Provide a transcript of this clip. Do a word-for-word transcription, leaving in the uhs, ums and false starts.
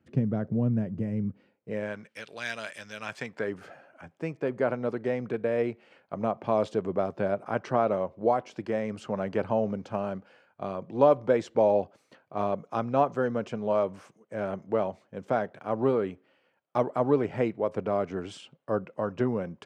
came back, won that game in Atlanta, and then I think they've I think they've got another game today. I'm not positive about that. I try to watch the games when I get home in time. Uh, love baseball. Uh, I'm not very much in love. Uh, well, in fact, I really, I, I really hate what the Dodgers are are doing